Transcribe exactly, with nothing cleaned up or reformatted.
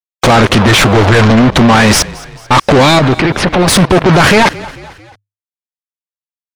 claro que deixa o governo muito mais acuado. Eu queria que você falasse um pouco da reação